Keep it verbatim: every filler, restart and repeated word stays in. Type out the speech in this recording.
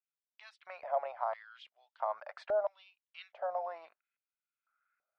Guesstimate how many hires will come externally, internally,